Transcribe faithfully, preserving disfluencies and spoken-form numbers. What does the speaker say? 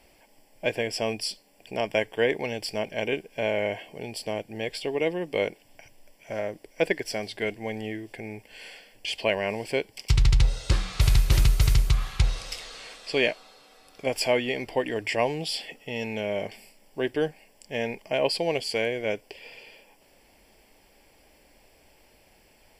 I think it sounds not that great when it's not edited, uh, when it's not mixed or whatever, but uh, I think it sounds good when you can just play around with it. So yeah, that's how you import your drums in uh, Reaper. And I also want to say that